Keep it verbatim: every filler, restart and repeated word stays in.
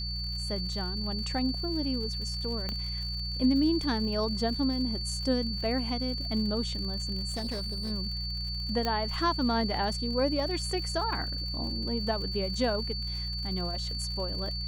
said John, when tranquillity was restored. In the meantime, the old gentleman had stood bareheaded and motionless in the center of the room. "That I've half a mind to ask you where the other six are. Only that would be a joke, and I know I should spoil it.